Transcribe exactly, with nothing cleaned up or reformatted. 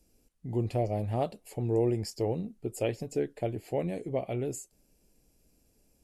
Gunther Reinhardt vom Rolling Stone bezeichnete California über alles